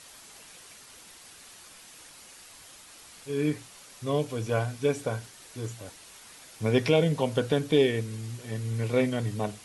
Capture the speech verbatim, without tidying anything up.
Sí, no, pues ya, ya está, ya está. Me declaro incompetente en, en el reino animal.